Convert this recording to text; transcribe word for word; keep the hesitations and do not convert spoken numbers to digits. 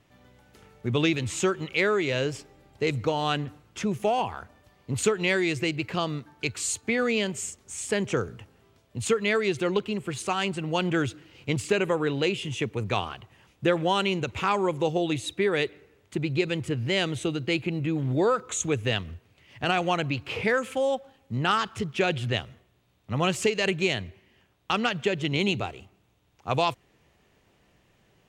We believe in certain areas they've gone too far. In certain areas they become experience-centered. In certain areas they're looking for signs and wonders instead of a relationship with God. They're wanting the power of the Holy Spirit to be given to them so that they can do works with them. And I want to be careful not to judge them. And I want to say that again. I'm not judging anybody. I've often